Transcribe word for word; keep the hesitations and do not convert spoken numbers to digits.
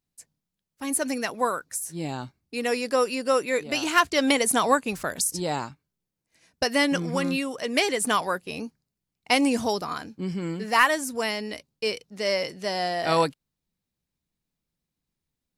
find something that works. Yeah. You know, you go, you go, you're, yeah. but you have to admit it's not working first. Yeah. But then mm-hmm. when you admit it's not working and you hold on, mm-hmm. that is when it, the, the, oh,